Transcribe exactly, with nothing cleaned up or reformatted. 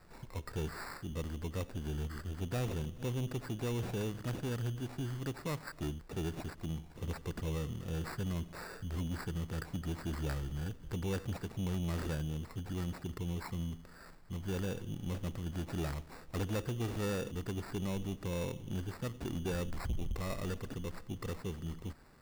okres bardzo bogaty, wiele wydarzeń. Powiem to, co działo się w naszej archidiecezji wrocławskiej. Przede wszystkim rozpocząłem synod, drugi synod archidiecezjalny. To było jakimś takim moim marzeniem. Chodziłem z tym pomysłem no wiele, można powiedzieć, lat. Ale dlatego, że do tego synodu to nie wystarczy idea biskupa, ale potrzeba współpracowników.